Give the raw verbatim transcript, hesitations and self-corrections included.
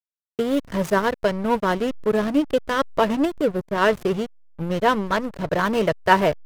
एक हजार पन्नों वाली पुरानी किताब पढ़ने के विचार से ही मेरा मन घबराने लगता है।